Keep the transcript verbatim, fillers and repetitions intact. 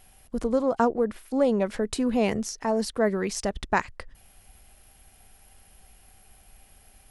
With a little outward fling of her two hands, Alice Greggory stepped back.